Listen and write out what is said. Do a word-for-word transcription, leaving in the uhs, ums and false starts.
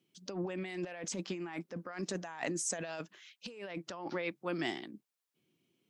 the women that are taking like the brunt of that instead of, hey, like, don't rape women.